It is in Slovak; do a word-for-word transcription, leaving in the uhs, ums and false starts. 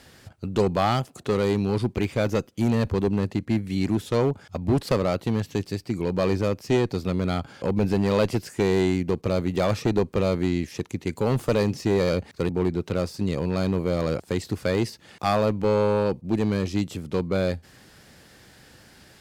doba, v ktorej môžu prichádzať iné podobné typy vírusov a buď sa vrátime z tej cesty globalizácie, to znamená obmedzenie leteckej dopravy, ďalšej dopravy, všetky tie konferencie, ktoré boli doteraz nie onlineové, ale face to face, alebo budeme žiť v dobe